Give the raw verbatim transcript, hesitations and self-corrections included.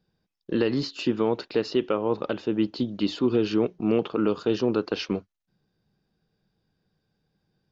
La liste suivante, classée par ordre alphabétique des sous-régions, montre leurs régions d'attachement.